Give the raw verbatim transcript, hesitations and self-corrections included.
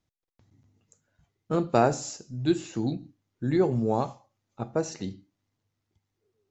Impasse Dessous Lurmois à Pasly